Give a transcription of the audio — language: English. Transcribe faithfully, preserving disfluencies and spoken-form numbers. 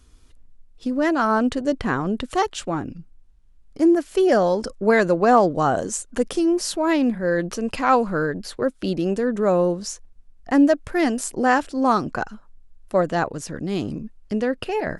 He went on to the town to fetch one. In the field where the well was, the king's swineherds and cowherds were feeding their droves, and the prince left Lanka, for that was her name, in their care.